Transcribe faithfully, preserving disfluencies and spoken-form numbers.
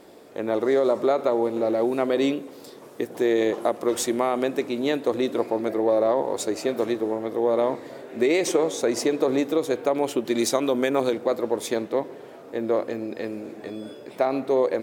en el Río de la Plata o en la Laguna Merín este, aproximadamente quinientos litros por metro cuadrado o seiscientos litros por metro cuadrado. De esos seiscientos litros estamos utilizando menos del cuatro por ciento en, en, en, en, tanto en